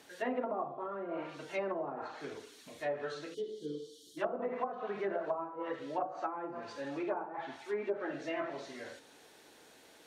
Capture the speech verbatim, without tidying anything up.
You're thinking about buying the panelized coop, okay, versus the kit coop. The other big question we get a lot is what sizes, and we got actually three different examples here.